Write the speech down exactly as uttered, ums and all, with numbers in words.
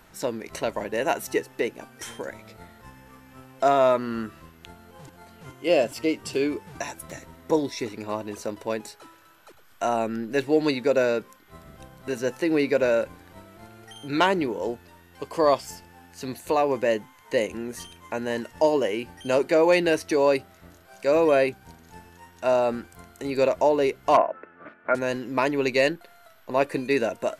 some clever idea. That's just being a prick. Um, yeah, Skate two, that's, that's bullshitting hard in some points. Um, there's one where you've got to, there's a thing where you've got to manual across some flower bed things, and then ollie, no, go away Nurse Joy, go away, um, and you got to ollie up, and then manual again, and I couldn't do that, but